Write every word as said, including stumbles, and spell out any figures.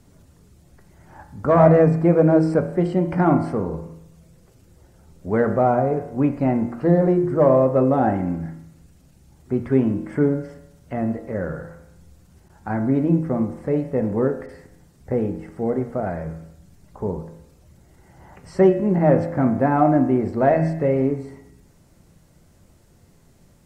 God has given us sufficient counsel whereby we can clearly draw the line between truth and error. I'm reading from Faith and Works, page forty-five, quote, Satan has come down in these last days